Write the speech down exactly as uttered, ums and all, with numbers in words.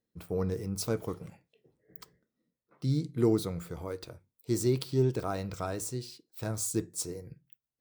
und wohne in Zweibrücken. Die Losung für heute. Hesekiel dreiunddreißig, Vers siebzehn.